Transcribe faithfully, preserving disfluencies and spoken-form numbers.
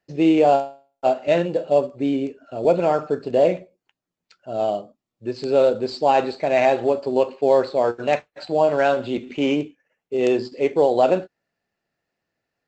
the uh, uh, end of the uh, webinar for today. Uh, this is a this slide just kind of has what to look for. So our next one around G P is April eleventh.